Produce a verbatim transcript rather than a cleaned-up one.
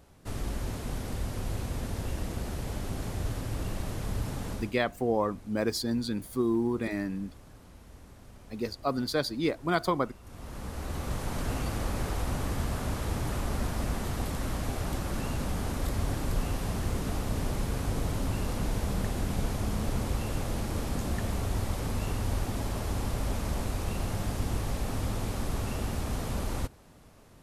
The gap for medicines and food and I guess other necessities. Yeah, we're not talking about the